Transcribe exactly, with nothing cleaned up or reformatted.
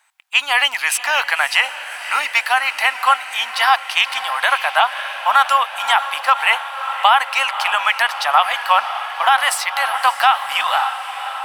ᱤᱧ ᱟᱹᱰᱤᱧ ᱨᱟᱹᱥᱠᱟᱹ ᱟᱠᱟᱱᱟ ᱡᱮ ᱱᱩᱭ ᱵᱮᱠᱟᱨᱤ ᱴᱷᱮᱱ ᱠᱷᱚᱱ ᱤᱧ ᱡᱟᱦᱟᱸ ᱠᱮᱠ ᱤᱧ ᱚᱨᱰᱟᱨ ᱟᱠᱟᱫᱟ ᱚᱱᱟ ᱫᱚ ᱤᱧᱟᱹᱜ ᱯᱤᱠᱟᱯ ᱨᱮ ᱵᱟᱨ ᱜᱮᱞ ᱠᱤᱞᱳᱢᱤᱴᱟᱨ ᱪᱟᱞᱟᱣ ᱦᱮᱡ ᱠᱷᱚᱱ ᱚᱲᱟᱜ ᱨᱮ ᱥᱮᱴᱮᱨ ᱦᱚᱴᱚ ᱠᱟᱜ ᱦᱩᱭᱩᱜᱼᱟ ᱾